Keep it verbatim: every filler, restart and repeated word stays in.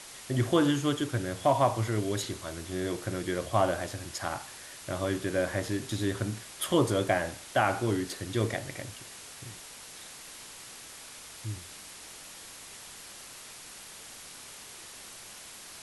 那就或者是说，就可能画画不是我喜欢的，就是我可能觉得画的还是很差，然后就觉得还是就是很挫折感大过于成就感的感觉。嗯。